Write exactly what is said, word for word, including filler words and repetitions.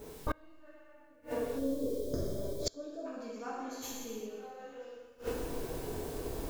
Сколько будет два плюс четыре?